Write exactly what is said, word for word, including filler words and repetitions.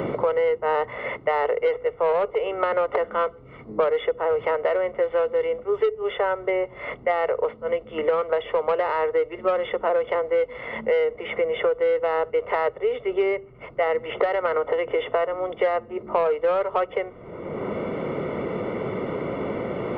کنه و در ارتفاعات این مناطق هم بارش پراکنده رو انتظار داریم. روز دوشنبه در استان گیلان و شمال اردبیل بارش پراکنده پیش بینی شده و به تدریج دیگه در بیشتر مناطق کشورمون جوی پایدار حاکم